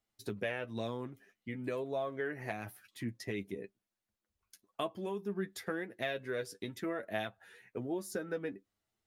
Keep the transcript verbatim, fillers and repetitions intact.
a bad loan, you no longer have to take it. Upload the return address into our app, and we'll send them an